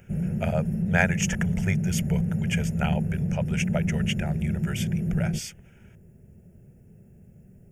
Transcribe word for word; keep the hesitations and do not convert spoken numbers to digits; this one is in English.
uh, managed to complete this book, which has now been published by Georgetown University Press.